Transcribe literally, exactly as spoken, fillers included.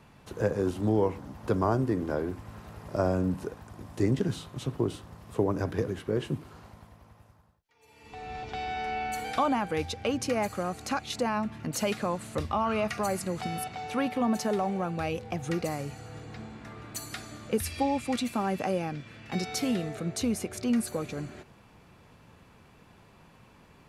It is more demanding now and dangerous, I suppose, for want of a better expression. On average, eighty aircraft touch down and take off from R A F Brize Norton's three kilometre long runway every day. It's four forty-five a m and a team from two sixteen Squadron